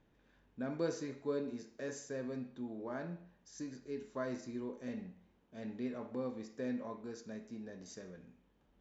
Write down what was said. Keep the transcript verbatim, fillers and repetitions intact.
Number sequence IS S seven two one six eight five Zero N and Date of birth IS ten August nineteen ninety seven